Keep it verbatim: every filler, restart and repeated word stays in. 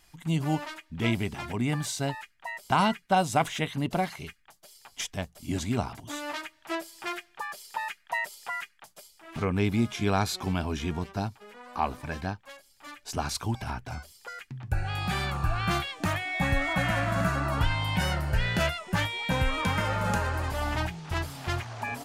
knihu Davida Williamse Táta za všechny prachy. Čte Jiří Lábus. Pro největší lásku mého života, Alfreda, s láskou táta.